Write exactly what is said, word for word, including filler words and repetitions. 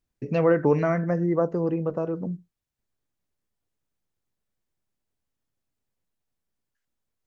इतने बड़े टूर्नामेंट में ये बातें हो रही बता रहे हो तुम।